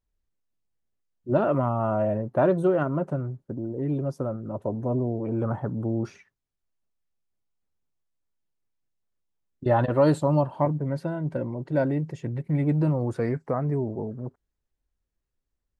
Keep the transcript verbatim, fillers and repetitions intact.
لا، ما يعني انت عارف ذوقي عامة في ال- ايه اللي مثلا افضله وايه اللي ما احبوش. يعني الرئيس عمر حرب مثلا، انت لما قلت لي عليه انت شدتني ليه جدا وسيفته عندي و... و...